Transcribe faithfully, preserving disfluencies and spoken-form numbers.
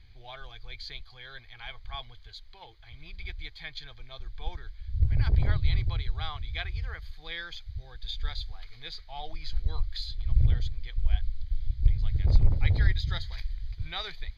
water like Lake Saint Clair and, and I have a problem with this boat, I need to get the attention of another boater. There might not be hardly anybody around. You got to either have flares or a distress flag, and this always works. You know, flares can get wet and things like that. So I carry a distress flag. Another thing,